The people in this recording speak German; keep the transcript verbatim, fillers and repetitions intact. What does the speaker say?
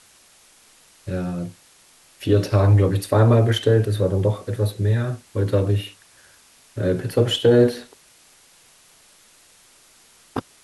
ja, vier Tagen, glaube ich, zweimal bestellt. Das war dann doch etwas mehr. Heute habe ich äh, Pizza bestellt.